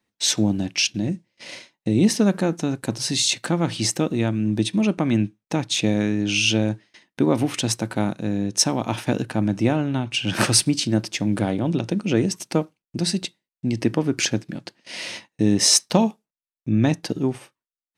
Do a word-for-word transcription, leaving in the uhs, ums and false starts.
słoneczny. Jest to taka, taka dosyć ciekawa historia. Być może pamiętacie, że była wówczas taka cała aferka medialna, czy kosmici nadciągają, dlatego że jest to dosyć nietypowy przedmiot. sto metrów